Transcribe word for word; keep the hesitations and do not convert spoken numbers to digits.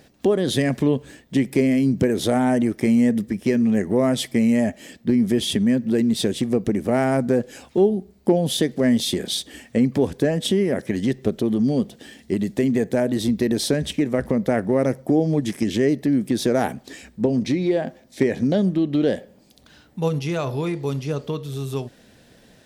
Por exemplo, de quem é empresário, quem é do pequeno negócio, quem é do investimento da iniciativa privada ou consequências. É importante, acredito para todo mundo, ele tem detalhes interessantes que ele vai contar agora como, de que jeito e o que será. Bom dia, Fernando Duran. Bom dia, Rui, bom dia a todos os ouvintes.